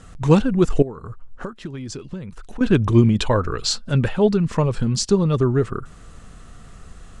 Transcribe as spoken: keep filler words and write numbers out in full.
Glutted with horror, Hercules at length quitted gloomy Tartarus, and beheld in front of him still another river,